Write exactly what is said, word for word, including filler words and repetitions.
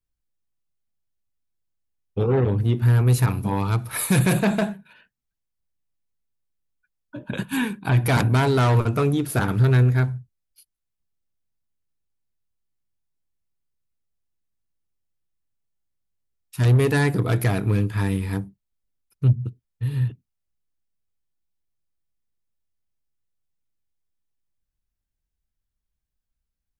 โอ้ยี่ห้าไม่ฉ่ำพอครับ อากาศบ้านเรามันต้องยี่สิบสามเท่านั้นครับใช้ไม่ได้กับอากาศเมืองไทยครับ